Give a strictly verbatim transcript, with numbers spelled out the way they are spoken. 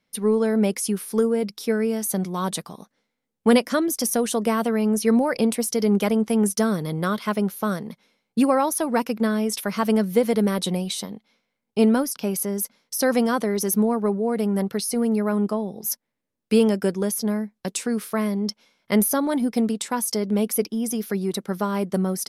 ruler makes you fluid, curious, and logical. When it comes to social gatherings, you're more interested in getting things done and not having fun. You are also recognized for having a vivid imagination. In most cases, serving others is more rewarding than pursuing your own goals. Being a good listener, a true friend, and someone who can be trusted makes it easy for you to provide the most